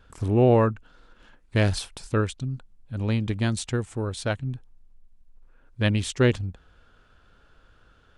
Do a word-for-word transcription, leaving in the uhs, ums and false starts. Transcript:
"The Lord," gasped Thurston, and leaned against her for a second. Then he straightened.